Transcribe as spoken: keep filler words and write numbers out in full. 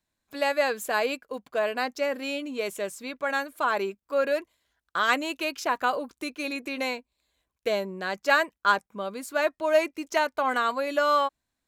आपल्या वेवसायीक उपकरणाचें रीण येसस्वीपणान फारीक करून आनीक एक शाखा उक्ती केली तिणे. तेन्नाच्यान आत्मविस्वास पळय तिच्या तोंडावयलो.